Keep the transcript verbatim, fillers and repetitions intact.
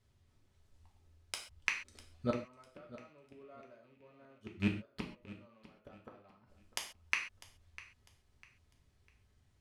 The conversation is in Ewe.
Nɔnɔmetata nogo la le ŋgɔ na etɔ̃ ƒe nɔnɔmetata la.